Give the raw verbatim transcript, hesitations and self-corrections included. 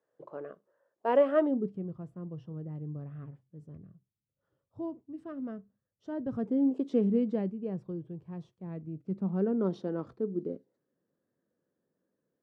میکنم. برای همین بود که میخواستم با شما در این باره حرف بزنم. خب میفهمم. شاید به خاطر اینکه چهره جدیدی از خودتون کشف کردید که تا حالا ناشناخته بوده.